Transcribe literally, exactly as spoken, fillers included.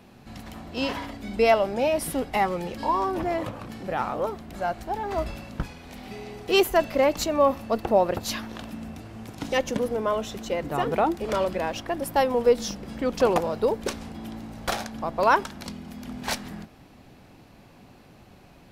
I bijelo meso, evo mi ovde, bravo, zatvaramo. I sad krećemo od povrća. Ja ću da uzmem malo šećerca i malo graška, da stavimo već ključalu vodu. Opala.